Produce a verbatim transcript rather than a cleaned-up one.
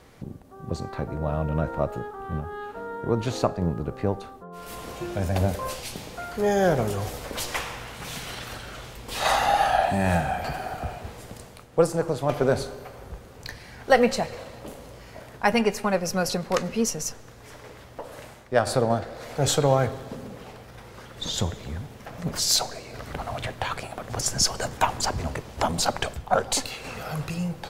It wasn't tightly wound, and I thought that, you know, it was just something that appealed. What do you think of that? Yeah, I don't know. Yeah. What does Nicholas want for this? Let me check. I think it's one of his most important pieces. Yeah, so do I. Yeah, so do I. So do you? So do you. I don't know what you're talking about. What's this with a thumbs up? You don't get thumbs up to art. I'm being